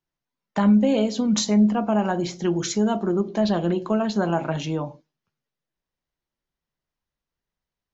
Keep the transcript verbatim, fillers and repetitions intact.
També és un centre per a la distribució de productes agrícoles de la regió.